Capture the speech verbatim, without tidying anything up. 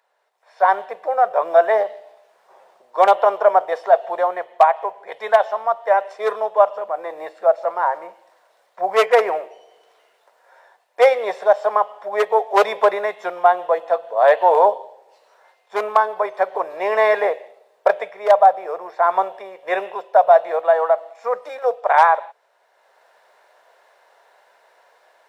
शान्तिपूर्ण ढंगले गणतन्त्रमा देशलाई पुर्याउने बाटो भेटिलासम्म त्यहाँ छिर्नुपर्छ भन्ने निष्कर्षमा हामी पुगेकै हौं। त्यही निष्कर्षमा पुगेको वरिपरि नै चुनबाङ बैठक भएको हो। चुनबाङ बैठकको निर्णयले प्रतिक्रियावादीहरू, सामन्ती निरङ्कुशतावादीहरूलाई एउटा चोटिलो प्रहार